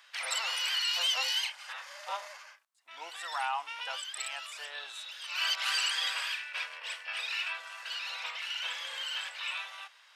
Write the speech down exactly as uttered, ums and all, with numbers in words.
Moves around, does dances.